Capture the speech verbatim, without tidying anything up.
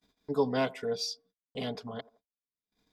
single mattress and my